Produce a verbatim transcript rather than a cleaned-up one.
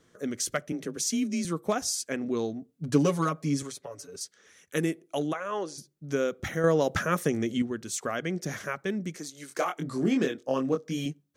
am expecting to receive these requests and will deliver up these responses. And it allows the parallel pathing that you were describing to happen because you've got agreement on what the